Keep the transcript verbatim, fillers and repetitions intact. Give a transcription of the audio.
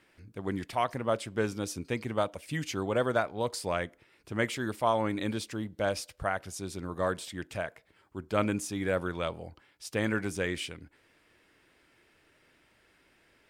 that when you're talking about your business and thinking about the future, whatever that looks like, to make sure you're following industry best practices in regards to your tech, redundancy at every level, standardization.